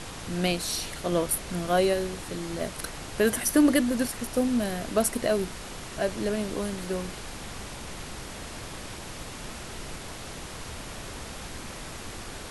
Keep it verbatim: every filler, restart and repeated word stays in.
ماشي خلاص نغير في ال بس تحسهم بجد دول تحسهم باسكت قوي قبل ما يبقوا اورنج دول.